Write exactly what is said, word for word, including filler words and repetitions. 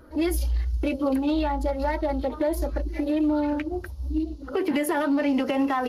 Yes, pribumi yang ceria dan cerdas sepertimu. Aku juga sangat merindukan kalian.